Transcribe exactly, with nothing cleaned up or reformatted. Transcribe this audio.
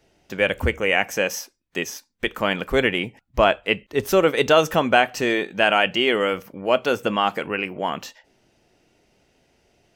to be able to quickly access this Bitcoin liquidity. But it, it sort of, it does come back to that idea of what does the market really want?